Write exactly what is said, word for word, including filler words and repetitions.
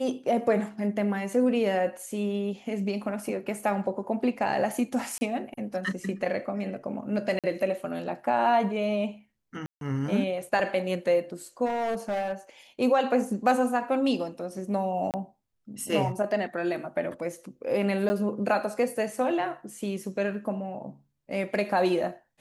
Y eh, bueno, en tema de seguridad sí es bien conocido que está un poco complicada la situación, entonces sí te recomiendo como no tener el teléfono en la calle, Ujú. eh, estar pendiente de tus cosas. Igual pues vas a estar conmigo, entonces no, no Sí, vamos a tener problema, pero pues en el- los ratos que estés sola, sí, súper como eh, precavida.